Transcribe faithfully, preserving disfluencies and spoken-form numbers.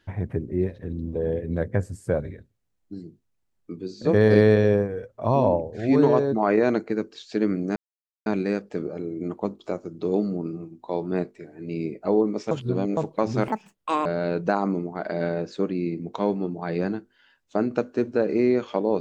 ناحيه الايه ال- الانعكاس السعري يعني. مم. بالظبط. اه في آه، في نقط و معينة كده بتشتري منها، اللي هي بتبقى النقاط بتاعة الدعوم والمقاومات. يعني أول مثلا بما في بالظبط كسر بالظبط آه، دعم مه... آه، سوري، مقاومة معينة، فأنت بتبدأ إيه خلاص